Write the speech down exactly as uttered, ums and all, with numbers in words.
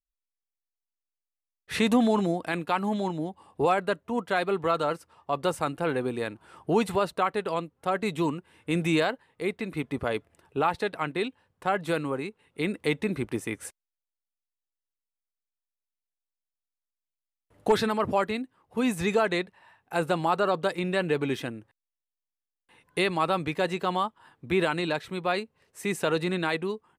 Sidhu Murmu and Kanhu Murmu were the two tribal brothers of the Santhal rebellion, which was started on thirtieth June in the year eighteen fifty-five, lasted until third January in eighteen fifty-six. Question number fourteen. Who is regarded as the mother of the Indian Revolution? A. Madam Bikaji Kama, B. Rani Lakshmi Bai, C. Sarojini Naidu,